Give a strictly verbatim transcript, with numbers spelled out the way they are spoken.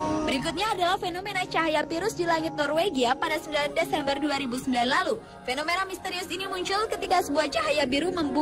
Berikutnya adalah fenomena cahaya virus di langit Norwegia pada sembilan Desember dua ribu sembilan lalu. Fenomena misterius ini muncul ketika sebuah cahaya biru membuka